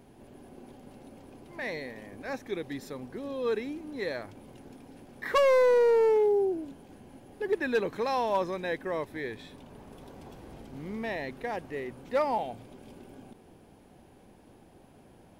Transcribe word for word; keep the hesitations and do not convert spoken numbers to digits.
Man, that's gonna be some good eating, yeah. Cool! Look at the little claws on that crawfish. Man, god they don't.